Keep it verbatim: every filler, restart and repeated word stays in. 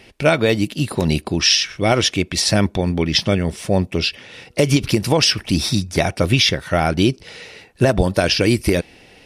Prága egyik ikonikus, városképi szempontból is nagyon fontos, egyébként vasúti hídját, a Visegrádit lebontásra ítél.